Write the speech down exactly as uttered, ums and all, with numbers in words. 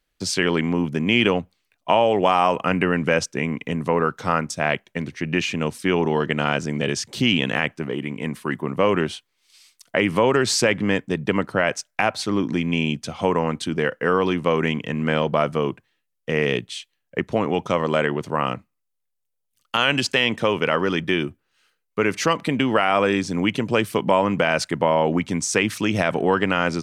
necessarily move the needle, all while underinvesting in voter contact and the traditional field organizing that is key in activating infrequent voters. A voter segment that Democrats absolutely need to hold on to their early voting and mail-by-vote edge. A point we'll cover later with Ron. I understand COVID, I really do. But if Trump can do rallies and we can play football and basketball, we can safely have organizers